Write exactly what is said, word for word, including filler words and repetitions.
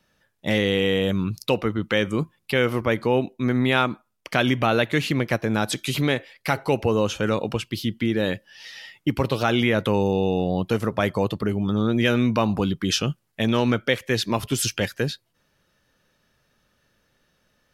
ε, top επίπεδου και ευρωπαϊκό με μια καλή μπάλα και όχι με κατενάτσο και όχι με κακό ποδόσφαιρο, όπως π.χ. πήρε η Πορτογαλία το, το ευρωπαϊκό το προηγούμενο, για να μην πάμε πολύ πίσω, ενώ με, παίχτες, με αυτούς τους παίχτες.